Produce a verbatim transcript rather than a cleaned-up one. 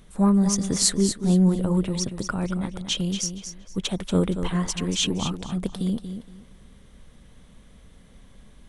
Formless as the sweet languid odors of the garden at the Chase, which had floated past her as she walked by the gate.